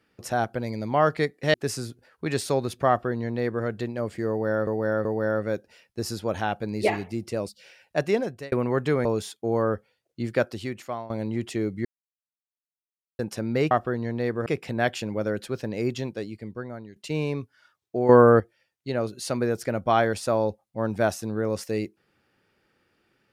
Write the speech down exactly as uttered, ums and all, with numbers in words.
what's happening in the market. Hey, this is, we just sold this property in your neighborhood. Didn't know if you were aware, aware, aware of it. This is what happened. These yeah. are the details. At the end of the day, when we're doing those, or you've got the huge following on YouTube, you're and to make property in your neighborhood, make a connection, whether it's with an agent that you can bring on your team, or, you know, somebody that's going to buy or sell or invest in real estate.